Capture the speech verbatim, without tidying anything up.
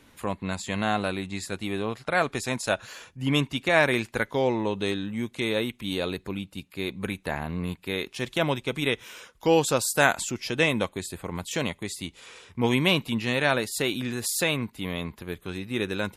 Front National alle legislative d'Oltralpe, senza dimenticare il tracollo dell'U K I P alle politiche britanniche. Cerchiamo di capire cosa sta succedendo a queste formazioni, a questi movimenti, in generale se il sentiment, per così dire, dell'anti